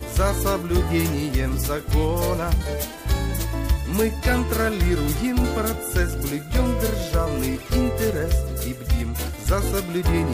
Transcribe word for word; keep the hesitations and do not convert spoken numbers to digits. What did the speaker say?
За соблюдением закона мы контролируем процесс, блюдем державный интерес и бдим за соблюдением